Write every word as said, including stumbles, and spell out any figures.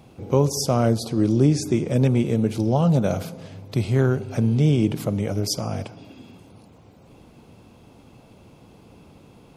Both sides to release the enemy image long enough to hear a need from the other side.